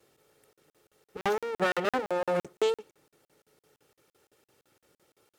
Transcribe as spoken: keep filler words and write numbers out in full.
Mangalamurthy.